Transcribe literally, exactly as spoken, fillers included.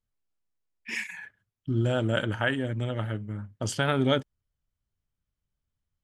لا لا، الحقيقة ان انا بحبها، اصل احنا دلوقتي